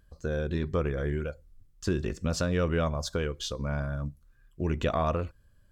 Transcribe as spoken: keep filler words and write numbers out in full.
Det börjar ju rätt tidigt. Men sen gör vi ju annat skoj också med olika arr.